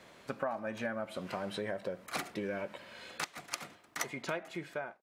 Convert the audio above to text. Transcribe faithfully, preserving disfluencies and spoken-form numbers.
It's a problem, they jam up sometimes, so you have to do that. If you type too fast,